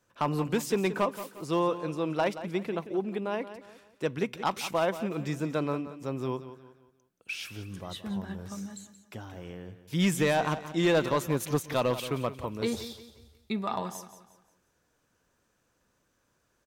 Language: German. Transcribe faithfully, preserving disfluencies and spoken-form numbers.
haben so ein bisschen den Kopf so in so einem leichten Winkel nach oben geneigt, der Blick abschweifen und die sind dann, dann, dann so Schwimmbadpommes. Schwimmbadpommes. Geil. Wie sehr habt ihr da draußen jetzt Lust gerade auf Schwimmbadpommes? Ich überaus.